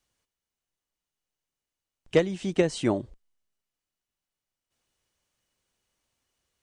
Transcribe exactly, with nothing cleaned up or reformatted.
Qualification.